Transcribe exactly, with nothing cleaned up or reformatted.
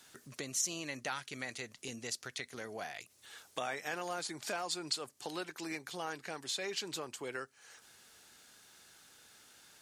been seen and documented in this particular way? By analyzing thousands of politically inclined conversations on Twitter,